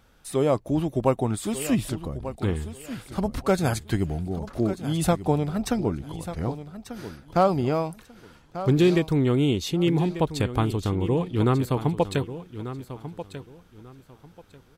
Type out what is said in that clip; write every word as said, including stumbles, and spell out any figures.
써야 고소 고발권을 쓸 수 있을 거 아니에요. 네. 사법부까지는 아직 되게 먼 것 같고 이 사건은 한참 걸릴 것 같아요. 다음이요. 문재인 대통령이 신임 헌법재판소장으로 유남석 헌법재